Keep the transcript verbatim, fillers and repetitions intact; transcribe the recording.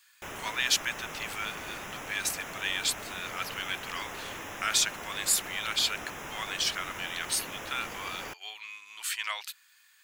Qual é a expectativa do P S D para este ato eleitoral? Acha que podem subir? Acha que podem chegar à maioria absoluta? Ou, ou no final de